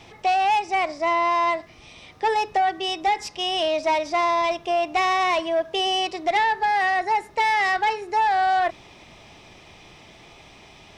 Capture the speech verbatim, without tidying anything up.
Те жар-жар, коли тобі дочки жаль-жаль, кидаю піч дрова, заставай здор.